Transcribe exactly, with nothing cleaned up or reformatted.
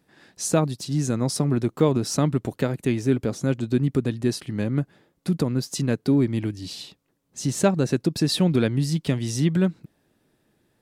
Sard utilise un ensemble de cordes simples pour caractériser le personnage de Denis Podalides lui-même, tout en ostinato et mélodie. Si Sard a cette obsession de la musique invisible,